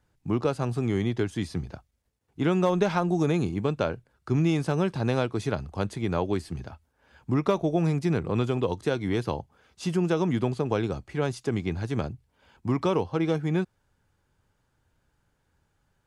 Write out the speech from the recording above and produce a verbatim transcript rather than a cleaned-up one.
물가 상승 요인이 될 수 있습니다. 이런 가운데 한국은행이 이번 달 금리 인상을 단행할 것이란 관측이 나오고 있습니다. 물가 고공행진을 어느 정도 억제하기 위해서 시중자금 유동성 관리가 필요한 시점이긴 하지만 물가로 허리가 휘는